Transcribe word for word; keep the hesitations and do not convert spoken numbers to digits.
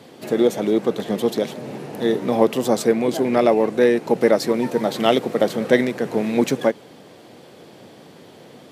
Ministerio de Salud y Protección Social. Eh, nosotros hacemos una labor de cooperación internacional, de cooperación técnica con muchos países.